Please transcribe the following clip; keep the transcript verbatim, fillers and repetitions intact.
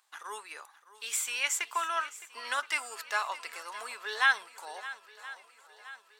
rubio. Y si ese color no te gusta o te quedó muy blanco,